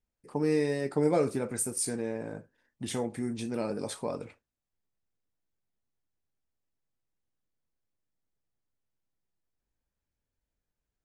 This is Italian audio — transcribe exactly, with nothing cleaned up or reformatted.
Come, come valuti la prestazione, diciamo, più in generale della squadra?